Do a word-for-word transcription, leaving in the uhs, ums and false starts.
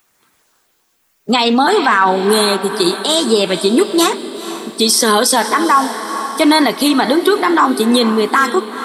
Ngày mới vào nghề thì chị e dè và chị nhút nhát, chị sợ sệt đám đông. Cho nên là khi mà đứng trước đám đông chị nhìn người ta có